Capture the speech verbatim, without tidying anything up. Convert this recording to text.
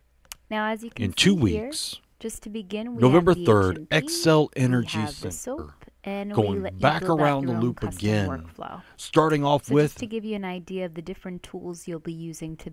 Now, as you can in see two here, weeks, just to begin, we November third, Xcel Energy Center. And going back around the loop again, workflow. starting off so with just to give you an idea of the different tools you'll be using to